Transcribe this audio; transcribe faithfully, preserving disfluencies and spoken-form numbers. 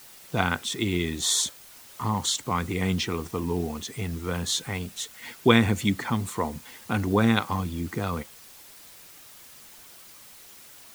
that is asked by the angel of the Lord in verse eight. Where have you come from, and where are you going?